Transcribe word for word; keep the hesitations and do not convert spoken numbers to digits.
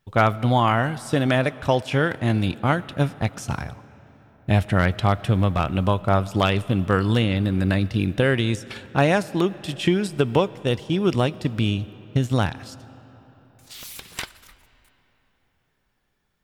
book of noir, cinematic culture, and the art of exile. After I talked to him about Nabokov's life in Berlin in the nineteen thirties, I asked Luke to choose the book that he would like to be his last.